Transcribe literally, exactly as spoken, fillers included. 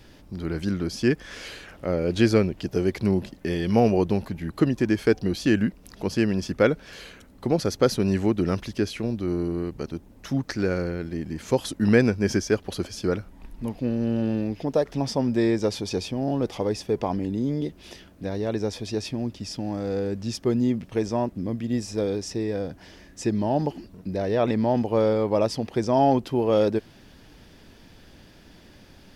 de la ville de Sierre. Euh, Jason, qui est avec nous, est membre donc du comité des fêtes, mais aussi élu, conseiller municipal. Comment ça se passe au niveau de l'implication de, bah, de toutes la, les, les forces humaines nécessaires pour ce festival ? Donc on contacte l'ensemble des associations, le travail se fait par mailing. Derrière, les associations qui sont euh, disponibles, présentes, mobilisent euh, ces, euh, ces membres. Derrière, les membres euh, voilà, sont présents autour euh, de...